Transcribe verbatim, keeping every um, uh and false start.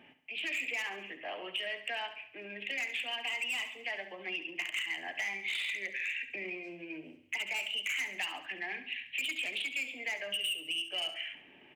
的确是这样子的，我觉得，嗯，虽然说澳大利亚现在的国门已经打开了，但是，嗯，大家可以看到，可能其实全世界现在都是属于一个